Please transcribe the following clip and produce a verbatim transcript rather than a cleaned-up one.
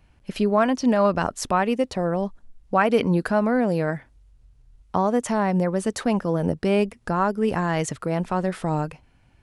If you wanted to know about Spotty the Turtle, why didn't you come earlier? All the time there was a twinkle in the big, goggly eyes of Grandfather Frog.